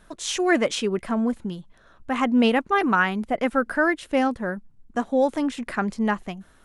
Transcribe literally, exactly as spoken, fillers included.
felt sure that she would come with me, but had made up my mind that if her courage failed her, the whole thing should come to nothing.